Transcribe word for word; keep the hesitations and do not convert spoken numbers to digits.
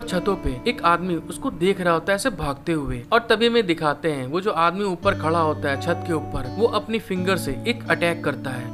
छतों पे एक आदमी उसको देख रहा होता है ऐसे भागते हुए, और तभी में दिखाते हैं वो जो आदमी ऊपर खड़ा होता है छत के ऊपर, वो अपनी फिंगर से एक अटैक करता है